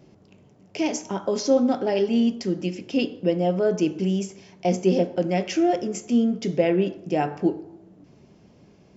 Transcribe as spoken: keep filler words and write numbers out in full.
cats are also not likely to defecate whenever they please as they have a natural instinct to bury their poop